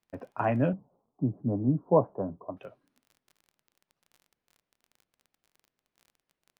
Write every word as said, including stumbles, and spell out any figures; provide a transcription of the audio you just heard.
Eine, die ich mir nie vorstellen konnte.